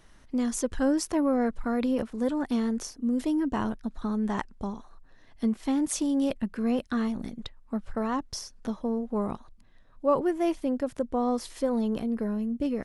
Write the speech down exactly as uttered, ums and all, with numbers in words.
Now suppose there were a party of little ants moving about upon that ball, and fancying it a great island, or perhaps the whole world. What would they think of the ball's filling and growing bigger?